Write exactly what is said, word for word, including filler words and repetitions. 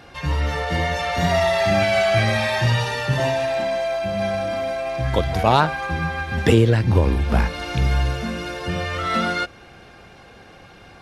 Kod dva bela goluba.